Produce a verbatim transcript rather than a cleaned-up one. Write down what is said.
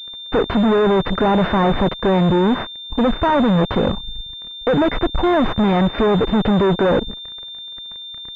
but to be able to gratify such grandees with a farthing or two. It makes the poorest man feel that he can do good.